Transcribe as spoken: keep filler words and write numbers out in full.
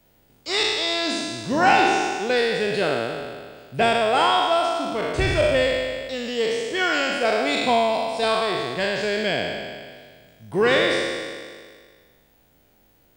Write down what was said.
It is grace, ladies and gentlemen, that allows us to participate in the experience that we call salvation. Can you say amen? Grace